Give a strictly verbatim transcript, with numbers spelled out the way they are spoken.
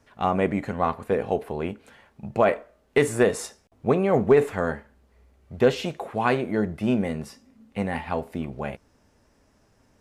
Uh, maybe you can rock with it, hopefully. But it's this. When you're with her, does she quiet your demons in a healthy way?